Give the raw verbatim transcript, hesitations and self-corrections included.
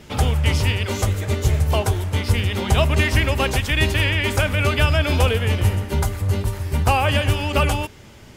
Budicino, oh budicino, io budicino faccio ciricì, se me lo chiama non vuole venire. Ai aiuta lui.